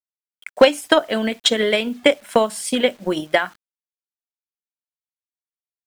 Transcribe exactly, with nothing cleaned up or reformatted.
Questo è un eccellente fossile guida.